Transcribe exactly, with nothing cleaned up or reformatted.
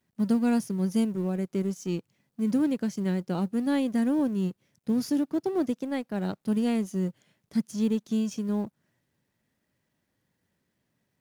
窓ガラスも全部割れてるし、ね、どうにかしないと危ないだろうに、どうすることもできないから、とりあえず立ち入り禁止の